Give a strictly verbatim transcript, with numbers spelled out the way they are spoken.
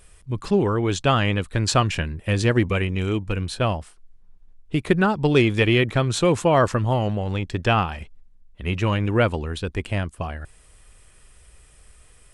McClure was dying of consumption, as everybody knew but himself. He could not believe that he had come so far from home only to die, and he joined the revelers at the campfire.